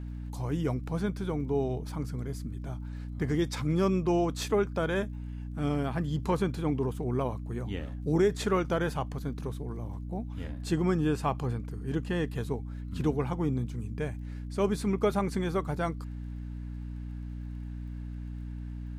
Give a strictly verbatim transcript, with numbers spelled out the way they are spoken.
거의 영 퍼센트 정도 상승을 했습니다. 근데 그게 작년도 칠월 달에 한 이 퍼센트 정도로서 올라왔고요. 예. 올해 칠월 달에 사 퍼센트로서 올라왔고 예. 지금은 이제 사 퍼센트 이렇게 계속 기록을 하고 있는 중인데 서비스 물가 상승에서 가장